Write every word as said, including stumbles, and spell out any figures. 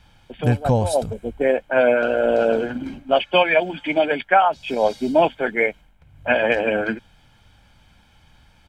del costo, perché eh, la storia ultima del calcio dimostra che eh,